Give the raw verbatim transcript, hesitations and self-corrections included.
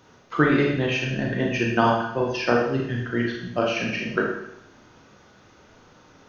Pre-ignition and engine knock both sharply increase combustion chamber.